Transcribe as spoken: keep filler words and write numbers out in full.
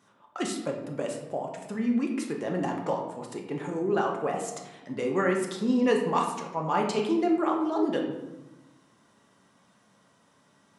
I spent the best part of three weeks with them in that godforsaken hole out west, and they were as keen as mustard on my taking them round London.